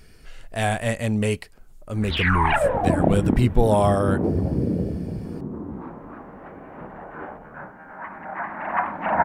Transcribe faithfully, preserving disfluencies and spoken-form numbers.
uh, and, and make uh, make a move there, where the people are.